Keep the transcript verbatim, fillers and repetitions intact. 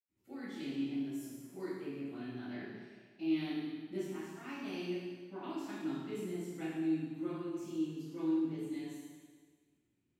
forging and the support they give one another. And this past Friday, we're always talking about business, revenue, growing teams, growing business.